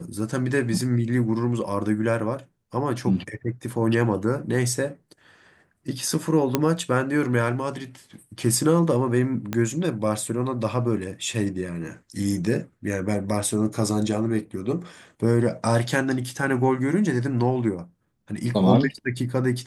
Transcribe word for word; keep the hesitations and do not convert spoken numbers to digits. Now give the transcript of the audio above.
Zaten bir de bizim milli gururumuz Arda Güler var. Ama Hı. çok efektif oynayamadı. Neyse. iki sıfır oldu maç. Ben diyorum Real Madrid kesin aldı ama benim gözümde Barcelona daha böyle şeydi yani. İyiydi. Yani ben Barcelona'nın kazanacağını bekliyordum. Böyle erkenden iki tane gol görünce dedim ne oluyor? Hani ilk Tamam. on beş dakikada iki